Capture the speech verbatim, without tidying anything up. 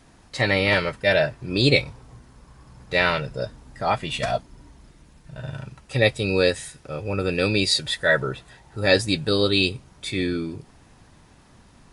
ten A M I've got a meeting down at the coffee shop, um, connecting with uh, one of the Nomi subscribers who has the ability to